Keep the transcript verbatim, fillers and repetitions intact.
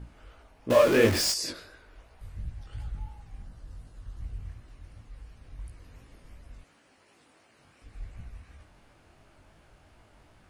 like this.